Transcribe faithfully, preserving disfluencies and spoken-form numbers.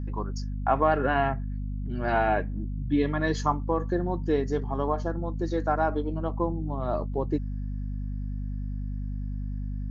করেছে। আবার বিয়ে মানে সম্পর্কের মধ্যে যে ভালোবাসার মধ্যে যে তারা বিভিন্ন রকম প্রতি